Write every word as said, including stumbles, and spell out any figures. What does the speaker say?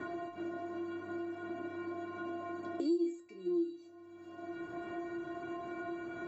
искренний.